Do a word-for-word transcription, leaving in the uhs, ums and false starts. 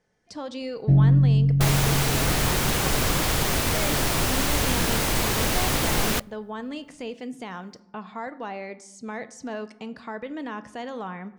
Told you one link, but the One Leak Safe and Sound, a hardwired smart smoke and carbon monoxide alarm